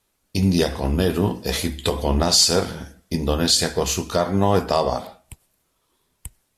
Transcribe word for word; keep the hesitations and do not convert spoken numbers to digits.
Indiako Nehru, Egiptoko Nasser, Indonesiako Sukarno eta abar.